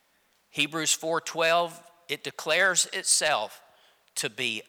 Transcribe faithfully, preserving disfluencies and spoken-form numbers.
Hebrews four twelve, it declares itself to be